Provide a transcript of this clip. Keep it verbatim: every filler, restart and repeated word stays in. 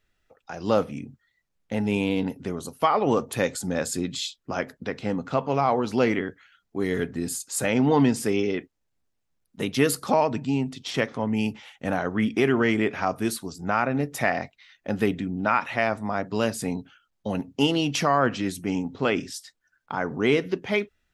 I love you. And then there was a follow-up text message like that came a couple hours later where this same woman said, they just called again to check on me, and I reiterated how this was not an attack and they do not have my blessing on any charges being placed. I read the paper